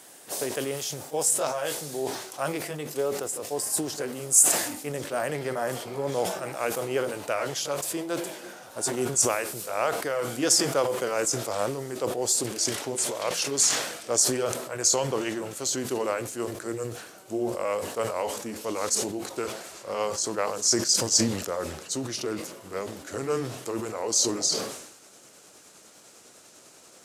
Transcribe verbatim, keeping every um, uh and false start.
aus der italienischen Post erhalten, wo angekündigt wird, dass der Postzustelldienst in den kleinen Gemeinden nur noch an alternierenden Tagen stattfindet, also jeden zweiten Tag. Wir sind aber bereits in Verhandlungen mit der Post und wir sind kurz vor Abschluss, dass wir eine Sonderregelung für Südtirol einführen können, wo äh, dann auch die Verlagsprodukte äh, sogar an sechs von sieben Tagen zugestellt werden können. Darüber hinaus soll es